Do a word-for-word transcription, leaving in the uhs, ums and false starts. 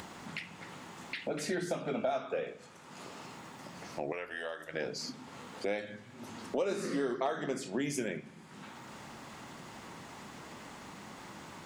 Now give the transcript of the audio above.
Let's hear something about Dave, or whatever your argument is. Okay? What is your argument's reasoning?